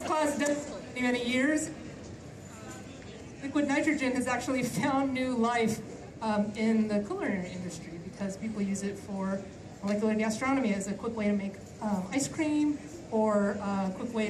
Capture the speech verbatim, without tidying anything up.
caused many, many years. Liquid nitrogen has actually found new life um, in the culinary industry because people use it for molecular gastronomy as a quick way to make um, ice cream or a quick way